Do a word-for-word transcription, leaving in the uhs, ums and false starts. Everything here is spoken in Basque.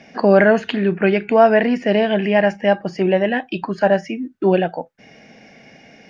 Errauskailu proiektua berriz ere geldiaraztea posible dela ikusarazi duelako.